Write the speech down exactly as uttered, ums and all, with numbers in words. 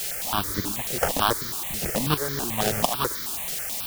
Also die Mitgliedstaaten und die anderen in meinem Arbeitsgebiet